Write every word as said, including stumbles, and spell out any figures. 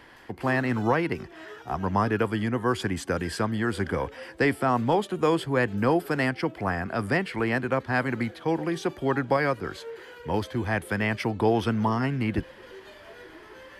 plan in writing. I'm reminded of a university study some years ago. They found most of those who had no financial plan eventually ended up having to be totally supported by others. Most who had financial goals in mind needed